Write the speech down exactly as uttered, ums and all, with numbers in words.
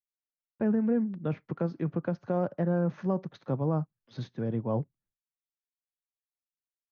Bem, lembrei-me, nós por acaso, eu por acaso tocava, era a flauta que se tocava lá. Não sei se tu era igual.